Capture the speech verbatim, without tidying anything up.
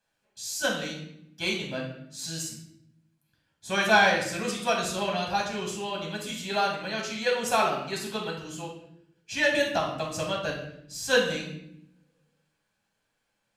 圣灵给你们施洗。所以在使徒行传的时候呢，他就说：你们聚集了，你们要去耶路撒冷。耶稣跟门徒说：去那边等等什么？等圣灵